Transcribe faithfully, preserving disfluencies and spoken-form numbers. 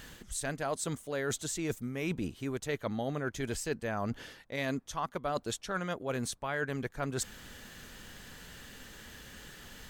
sent out some flares to see if maybe he would take a moment or two to sit down and talk about this tournament, what inspired him to come to